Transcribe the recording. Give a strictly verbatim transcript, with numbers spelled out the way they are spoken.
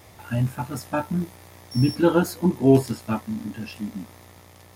Einfaches Wappen, mittleres und großes Wappen unterschieden.